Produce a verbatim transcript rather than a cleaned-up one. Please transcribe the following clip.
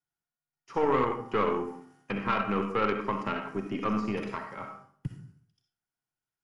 Toro dove and had no further contact with the unseen attacker.